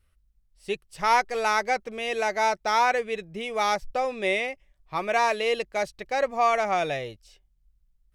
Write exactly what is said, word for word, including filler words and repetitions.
शिक्षाक लागतमे लगातार वृद्धि वास्तवमे हमरा लेल कष्टकर भऽ रहल अछि।